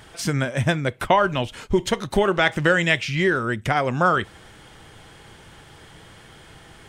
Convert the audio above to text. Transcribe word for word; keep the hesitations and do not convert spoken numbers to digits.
and the and the Cardinals, who took a quarterback the very next year, Kyler Murray.